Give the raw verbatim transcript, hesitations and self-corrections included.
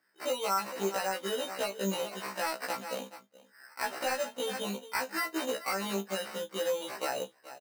curiosity that I really felt the need to start something. I started thinking, I can't be the only person feeling this way.